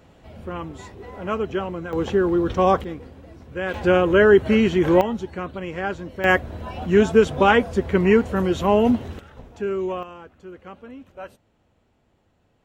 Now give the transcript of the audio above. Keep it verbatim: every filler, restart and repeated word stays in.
From another gentleman that was here, we were talking that uh, Larry Peasy, who owns the company, has in fact used this bike to commute from his home to uh, to the company. That's